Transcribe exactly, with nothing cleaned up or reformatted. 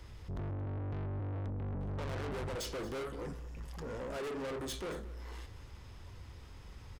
And I think I got to spray vertically. Well, I didn't want to be sprayed.